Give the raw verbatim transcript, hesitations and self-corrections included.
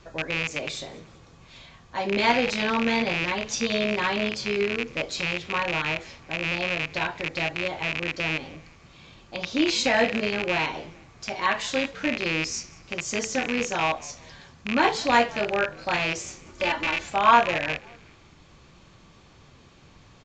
organization. I met a gentleman in nineteen ninety-two that changed my life by the name of Doctor W. Edward Deming. And he showed me a way to actually produce consistent results, much like the workplace that my father